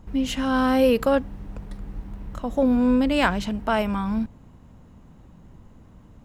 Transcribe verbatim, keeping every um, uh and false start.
ไม่ใช่ก็เขาคงไม่ได้อยากให้ฉันไปมั้ง